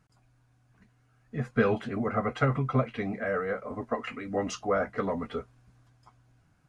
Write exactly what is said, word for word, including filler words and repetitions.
If built, it would have a total collecting area of approximately one square kilometre.